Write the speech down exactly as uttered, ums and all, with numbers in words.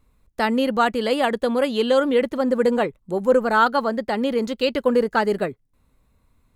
தண்ணீர் பாட்டிலை அடுத்த முறை எல்லோரும் எடுத்து வந்து விடுங்கள். ஒவ்வொருவராக வந்து தண்ணீர் என்று கேட்டுக் கொண்டிருக்காதீர்கள்.